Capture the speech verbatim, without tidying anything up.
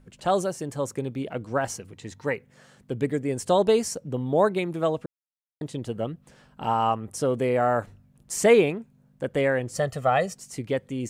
which tells us Intel's going to be aggressive, which is great. The bigger the install base, the more game developers attention to them. Um, so they are saying that they are incentivized to get these